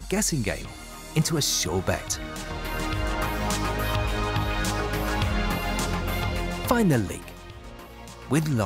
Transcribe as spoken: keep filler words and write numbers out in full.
guessing game into a sure bet. Find the link with